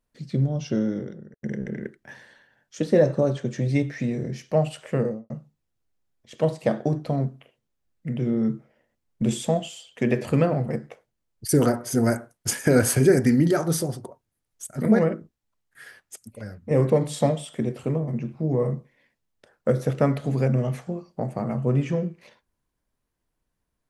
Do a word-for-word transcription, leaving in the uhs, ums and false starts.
Effectivement, je, euh, je suis d'accord avec ce que tu dis. Et puis, euh, je pense que, je pense qu'il y a autant de, de sens que d'êtres humains, en fait. C'est vrai, c'est vrai. Ça veut dire qu'il y a des milliards de sens, quoi. C'est incroyable. Ouais. C'est incroyable. Il y a autant de sens que d'êtres humains. Du coup, euh, euh, certains le trouveraient dans la foi, enfin la religion.